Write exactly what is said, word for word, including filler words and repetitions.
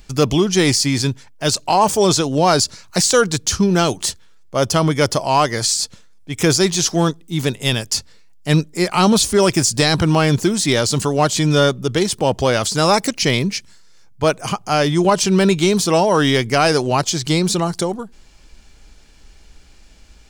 The Blue Jays season, as awful as it was, I started to tune out by the time we got to August because they just weren't even in it. And it, I almost feel like it's dampened my enthusiasm for watching the, the baseball playoffs. Now, that could change, but uh, you watching many games at all? Or are you a guy that watches games in October?